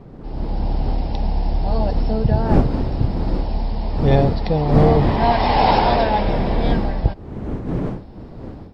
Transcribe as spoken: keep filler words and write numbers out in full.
Oh, it's so dark. Yeah, it's kind of low.